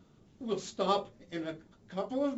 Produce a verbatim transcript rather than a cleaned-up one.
will stop in a couple of